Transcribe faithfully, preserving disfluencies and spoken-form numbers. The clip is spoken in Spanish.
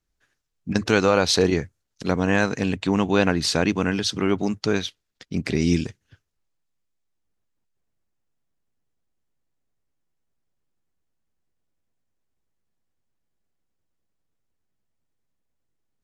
dentro de toda la serie. La manera en la que uno puede analizar y ponerle su propio punto es increíble.